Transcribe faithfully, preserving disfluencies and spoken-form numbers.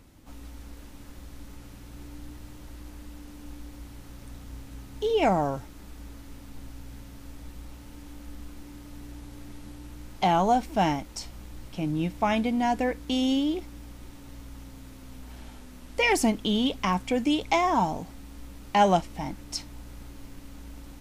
Ear. Elephant. Can you find another E? There's an E after the L. Elephant.